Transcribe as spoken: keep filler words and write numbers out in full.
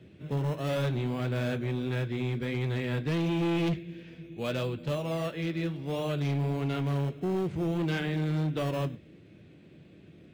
القرآن ولا بالذي بين يديه ولو ترى إذ الظالمون موقوفون عند ربهم